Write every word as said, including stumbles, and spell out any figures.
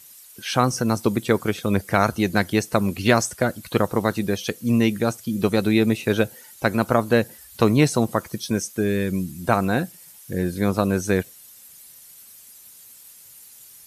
szansę na zdobycie określonych kart, jednak jest tam gwiazdka, i która prowadzi do jeszcze innej gwiazdki i dowiadujemy się, że tak naprawdę to nie są faktyczne dane związane z